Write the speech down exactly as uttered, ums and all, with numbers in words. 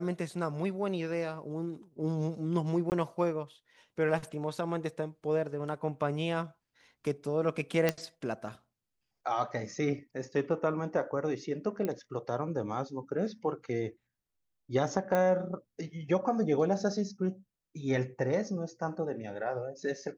es una muy buena idea, un, un- unos muy buenos juegos, pero lastimosamente está en poder de una compañía que todo lo que quiere es plata. Ah, ok, sí, estoy totalmente de acuerdo y siento que la explotaron de más, ¿no crees? Porque ya sacar, y yo cuando llegó el Assassin's Creed y el tres no es tanto de mi agrado, es, es el